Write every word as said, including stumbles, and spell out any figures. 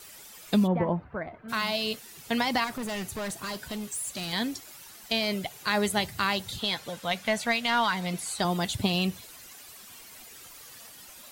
immobile. Desperate. I, when my back was at its worst, I couldn't stand. And I was like, I can't live like this right now. I'm in so much pain.